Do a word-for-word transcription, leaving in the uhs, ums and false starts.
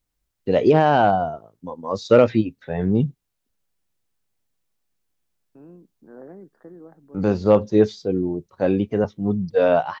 تلاقيها م- مأثرة فيك، فاهمني؟ مم، الأغاني بتخلي الواحد برضه بالظبط، يفصل وتخليه كده في مود